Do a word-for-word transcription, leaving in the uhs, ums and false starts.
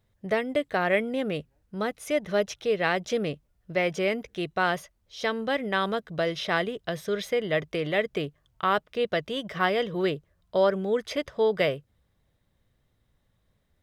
दंडकारण्य में, मत्स्यध्वज के राज्य में, वैजयंत के पास, शंबर नामक बलशाली असुर से लड़ते लड़ते, आपके पति घायल हुए, और मूर्छित हो गए।